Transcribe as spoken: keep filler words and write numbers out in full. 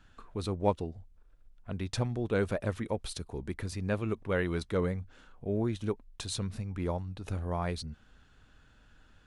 was a waddle, and he tumbled over every obstacle because he never looked where he was going, always looked to something beyond the horizon.